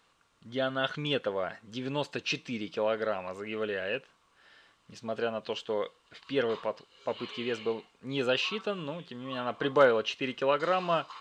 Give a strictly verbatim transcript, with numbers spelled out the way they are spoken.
Диана Ахметова девяносто четыре килограмма заявляет. Несмотря на то, что в первой попытке вес был не засчитан, но тем не менее она прибавила четыре килограмма.